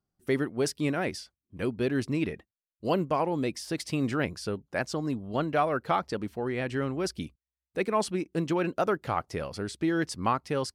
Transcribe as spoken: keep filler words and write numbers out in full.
Favorite whiskey and ice. No bitters needed. One bottle makes sixteen drinks, so that's only one dollar a cocktail before you add your own whiskey. They can also be enjoyed in other cocktails or spirits, mocktails,